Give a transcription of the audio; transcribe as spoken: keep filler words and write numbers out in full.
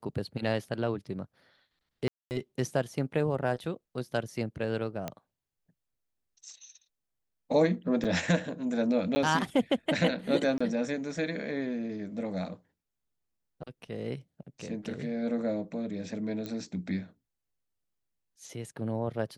preocupes. Mira, esta es la última. Eh, ¿Estar siempre borracho o estar siempre drogado? Hoy, no me no, no, no, Ah, sí. No, te ando ya siendo serio, eh, drogado. ok, ok, ok. Siento que drogado podría ser menos estúpido. Sí, es que uno borracho